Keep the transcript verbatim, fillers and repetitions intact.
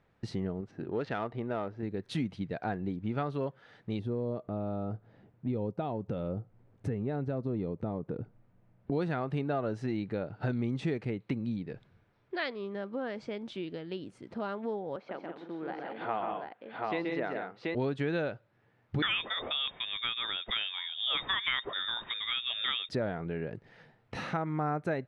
形容词，我想要听到的是一个具体的案例。比方说，你说呃有道德，怎样叫做有道德？我想要听到的是一个很明确可以定义的。那你能不能先举一个例子？突然问我想不出来。好，好，先讲。先，我觉得不教养的人，他妈在